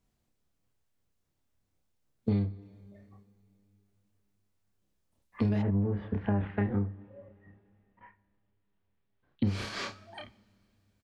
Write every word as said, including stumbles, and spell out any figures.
إمم. ما باحبوش مش عارفة آه.